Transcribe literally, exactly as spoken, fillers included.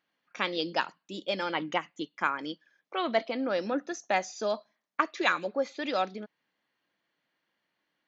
cani e gatti e non a gatti e cani, proprio perché noi molto spesso attuiamo questo riordino